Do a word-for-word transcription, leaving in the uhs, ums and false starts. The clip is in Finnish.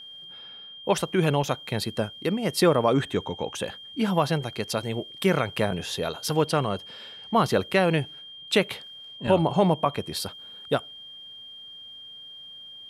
Ostat yhden osakkeen sitä ja meet seuraavaan yhtiökokoukseen. Ihan vaan sen takia, että sä oot niinku kerran käynyt siellä. Sä voit sanoa, että mä oon siellä käynyt, check, homma, homma paketissa. Ja